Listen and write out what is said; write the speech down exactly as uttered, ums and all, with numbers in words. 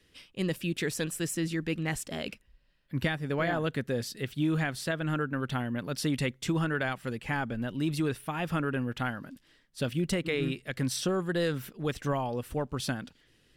in the future, since this is your big nest egg. And Kathy, the way yeah. I look at this, if you have seven hundred in retirement, let's say you take two hundred out for the cabin, that leaves you with five hundred in retirement. So if you take mm-hmm. a, a conservative withdrawal of four percent,